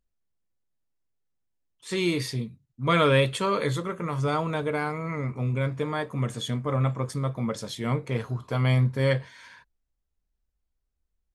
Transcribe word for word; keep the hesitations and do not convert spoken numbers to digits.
Sí, sí. Bueno, de hecho, eso creo que nos da una gran, un gran tema de conversación para una próxima conversación, que es justamente